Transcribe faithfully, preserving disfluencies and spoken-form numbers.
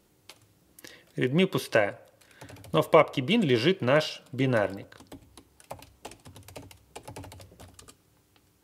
readme пустая. Но в папке bin лежит наш бинарник.